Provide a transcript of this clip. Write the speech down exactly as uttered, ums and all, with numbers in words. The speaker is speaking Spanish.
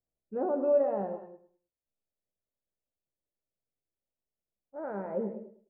No es Honduras. Ay.